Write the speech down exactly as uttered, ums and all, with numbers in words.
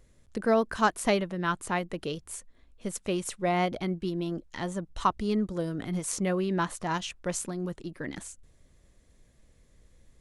The girl caught sight of him outside the gates, his face red and beaming as a poppy in bloom and his snowy mustache bristling with eagerness.